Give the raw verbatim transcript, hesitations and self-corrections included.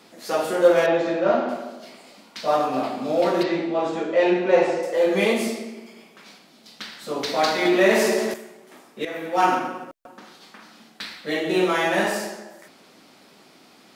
Substitute the values in the formula. Mode is equals to L plus L means so forty plus F one, twenty minus